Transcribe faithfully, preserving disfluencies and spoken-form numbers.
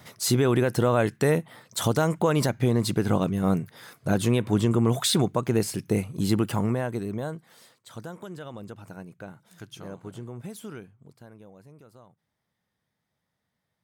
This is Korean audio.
집에 우리가 들어갈 때 저당권이 잡혀있는 집에 들어가면 나중에 보증금을 혹시 못 받게 됐을 때 이 집을 경매하게 되면 저당권자가 먼저 받아가니까 그렇죠. 내가 보증금 회수를 못하는 경우가 생겨서